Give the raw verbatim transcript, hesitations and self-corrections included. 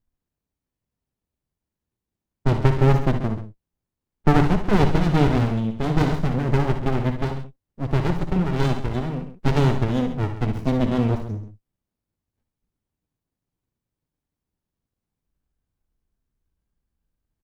طب ده كويس جدا. هو الحتة اللي تنزل يعني تنزل مثلا نلاقي دولة كبيرة جدا وتقدر تكون عليها تقريبا كده أربعين أو خمسين مليون مسلم.